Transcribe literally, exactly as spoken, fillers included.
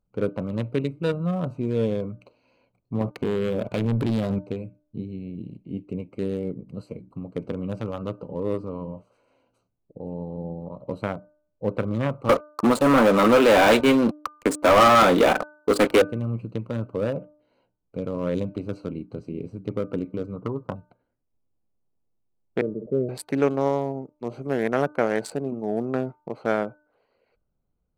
Pero también hay películas, ¿no? Así de como que alguien brillante y, y tiene que, no sé, como que termina salvando a todos o, o, o sea, o termina, ¿cómo se llama? Ganándole a alguien que estaba ya, o sea, que ya tenía mucho tiempo en el poder, pero él empieza solito, así. Ese tipo de películas no te gustan. Películas de ese estilo no, no se me viene a la cabeza ninguna. O sea,